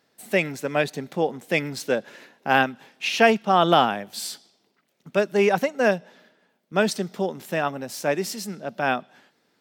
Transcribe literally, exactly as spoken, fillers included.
things, the most important things that um, shape our lives. But the I think the most important thing I'm going to say, this isn't about